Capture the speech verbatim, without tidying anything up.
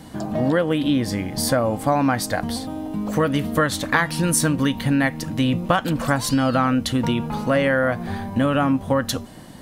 really easy, so follow my steps. For the first action, simply connect the button press node on to the player node on port